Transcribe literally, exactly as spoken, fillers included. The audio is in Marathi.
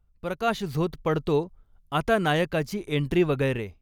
प्रकाशझोत पडतो, आता नायकाची एंट्री वगैरे.